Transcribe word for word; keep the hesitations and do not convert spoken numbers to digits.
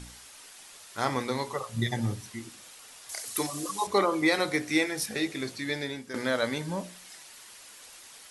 Ah, mondongo colombiano, sí. Tu mondongo colombiano que tienes ahí, que lo estoy viendo en internet ahora mismo.